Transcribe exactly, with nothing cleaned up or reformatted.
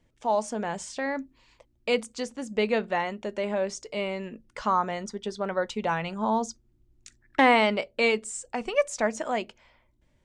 fall semester. It's just this big event that they host in Commons, which is one of our two dining halls. And it's, I think it starts at like